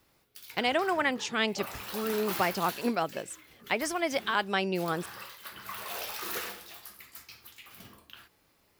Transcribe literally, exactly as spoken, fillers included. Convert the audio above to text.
And I don't know what I'm trying to prove by talking about this. I just wanted to add my nuance.